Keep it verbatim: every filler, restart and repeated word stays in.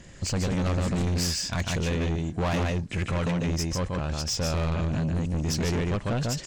Once again, a lot of things actually while recording these podcasts uh, and making this radio podcast.